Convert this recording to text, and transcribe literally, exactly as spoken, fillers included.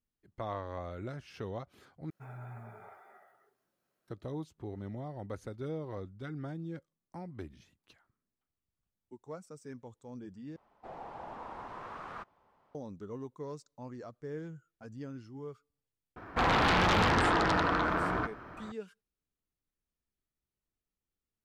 par la Shoah. On... Kanthaus, pour mémoire, ambassadeur d'Allemagne en Belgique. Pourquoi ça c'est important de dire? De l'Holocauste, on lui appelle à dire un jour serait pire